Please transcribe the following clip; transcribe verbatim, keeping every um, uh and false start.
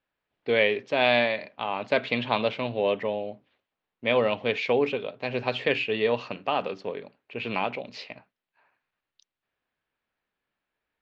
对，在啊，在平常的生活中，没有人会收这个，但是它确实也有很大的作用，这是哪种钱？